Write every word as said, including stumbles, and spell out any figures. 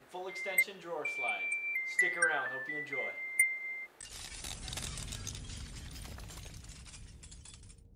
Full extension drawer slides. Stick around, hope you enjoy.